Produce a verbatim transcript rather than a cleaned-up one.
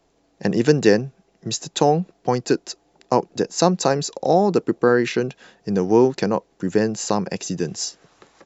and even then Mister Tong pointed out that sometimes all the preparation in the world cannot prevent some accidents